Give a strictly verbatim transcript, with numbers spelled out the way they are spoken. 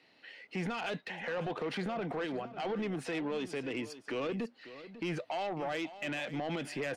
He's not a terrible coach. He's not a great one. I wouldn't even say really say that he's good. He's all right, and at moments he has